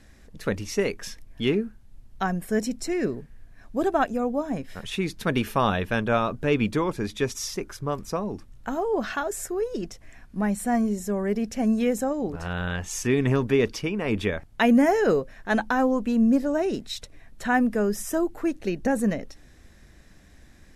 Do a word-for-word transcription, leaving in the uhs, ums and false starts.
twenty-six. You? I'm thirty-two. What about your wife? Uh, she's twenty-five and our baby daughter's just six months old. Oh, how sweet. My son is already ten years old. Ah, uh, soon he'll be a teenager. I know, and I will be middle-aged. Time goes so quickly, doesn't it?